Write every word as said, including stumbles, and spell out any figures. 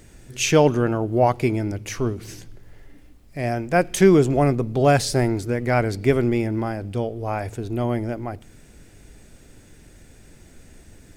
children are walking in the truth. And that, too, is one of the blessings that God has given me in my adult life, is knowing that my